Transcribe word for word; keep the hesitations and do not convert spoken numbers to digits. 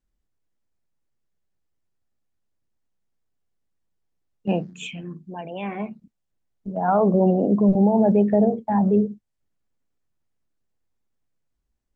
अच्छा, बढ़िया है। जाओ घूमो घूमो, मजे करो, शादी।